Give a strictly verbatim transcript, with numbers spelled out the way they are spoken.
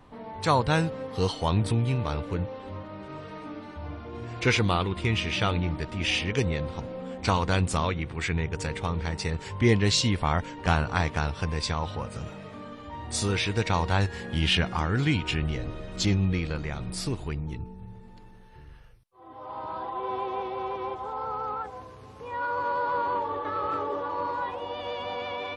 赵丹和黄宗英完婚。这是《马路天使》上映的第十个年头，赵丹早已不是那个在窗台前变着戏法敢爱敢恨的小伙子了。此时的赵丹已是而立之年，经历了两次婚姻。